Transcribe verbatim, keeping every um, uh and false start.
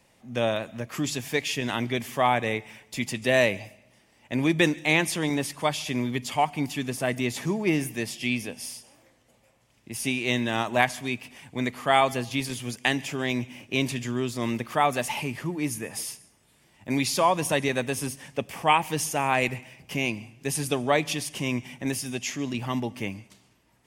the, the crucifixion on Good Friday to today. And we've been answering this question. We've been talking through this idea is, who is this Jesus? You see, in uh, last week, when the crowds, as Jesus was entering into Jerusalem, the crowds asked, hey, who is this? And we saw this idea that this is the prophesied king. This is the righteous king, and this is the truly humble king.